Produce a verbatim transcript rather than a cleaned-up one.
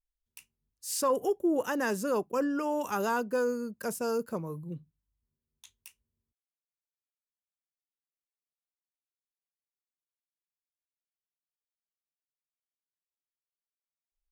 Sau uku ana zira ƙwallo a ragar ƙasar Kamaru.